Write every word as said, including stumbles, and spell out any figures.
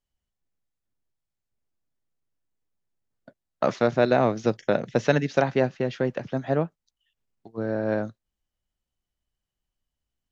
ف- فلا آه، بالظبط. ف- فالسنة دي بصراحة فيها فيها شوية أفلام حلوة. و